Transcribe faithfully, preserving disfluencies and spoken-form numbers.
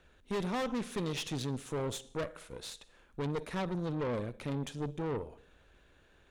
He had hardly finished his enforced breakfast when the cab and the lawyer came to the door.